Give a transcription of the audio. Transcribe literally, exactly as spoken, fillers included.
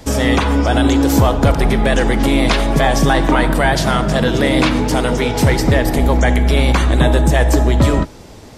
But I need to fuck up to get better again. Fast life might crash, I'm pedaling. Trying to retrace steps, can't go back again. Another tattoo with you.